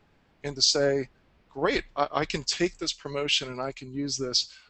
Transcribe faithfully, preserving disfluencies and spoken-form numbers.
and to say, great, I, I can take this promotion and I can use this